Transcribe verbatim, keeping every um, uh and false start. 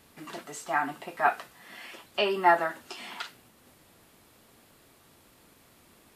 and put this down and pick up another.